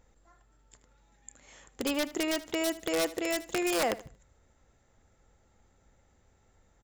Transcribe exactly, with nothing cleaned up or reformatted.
привет привет привет привет привет привет